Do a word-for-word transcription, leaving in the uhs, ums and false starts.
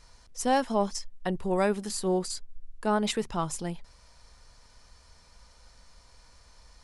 Serve hot and pour over the sauce. Garnish with parsley.